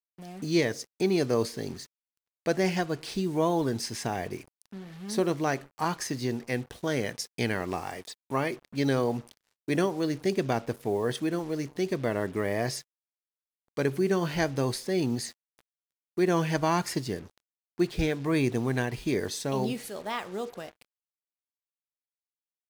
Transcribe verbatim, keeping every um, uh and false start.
there? Yes, any of those things. But they have a key role in society, mm-hmm. sort of like oxygen and plants in our lives, right? You know, we don't really think about the forest. We don't really think about our grass. But if we don't have those things, we don't have oxygen. We can't breathe and we're not here. So and you feel that real quick.